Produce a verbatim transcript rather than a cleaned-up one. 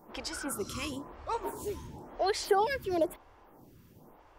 You could just use the key. Oh, well, sure, if you want to...